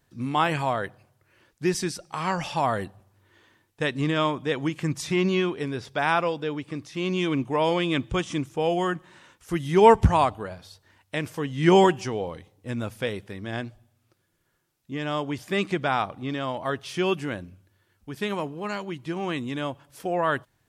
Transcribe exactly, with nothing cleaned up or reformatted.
my heart. This is our heart. That, you know, that we continue in this battle, that we continue in growing and pushing forward for your progress and for your joy in the faith. Amen. You know, we think about, you know, our children. We think about what are we doing, you know, for our